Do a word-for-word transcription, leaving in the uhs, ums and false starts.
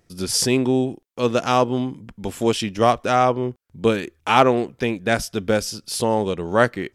the single of the album before she dropped the album, but I don't think that's the best song of the record.